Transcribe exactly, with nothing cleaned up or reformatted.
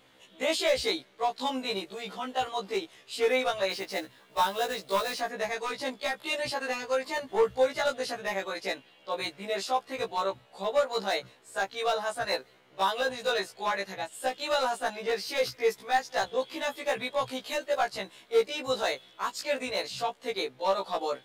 দেশে এসেই প্রথম দিনই দুই ঘন্টার মধ্যেই শেরেই বাংলা এসেছেন, বাংলাদেশ দলের সাথে দেখা করেছেন, ক্যাপ্টেনের সাথে দেখা করেছেন, বোর্ড পরিচালকদের সাথে দেখা করেছেন। তবে দিনের সব থেকে বড় খবর বোধহয় সাকিব আল হাসানের বাংলাদেশ দলের স্কোয়াডে থাকা। সাকিব আল হাসান নিজের শেষ টেস্ট ম্যাচটা দক্ষিণ আফ্রিকার বিপক্ষে খেলতে পারছেন, এটিই বোধহয় আজকের দিনের সব থেকে বড় খবর।